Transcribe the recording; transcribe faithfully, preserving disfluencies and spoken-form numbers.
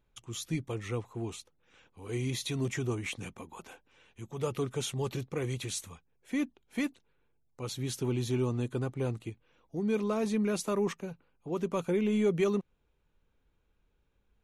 кусты, поджав хвост. Воистину чудовищная погода. И куда только смотрит правительство. Фит, фит, посвистывали зеленые коноплянки. Умерла земля-старушка, вот и покрыли ее белым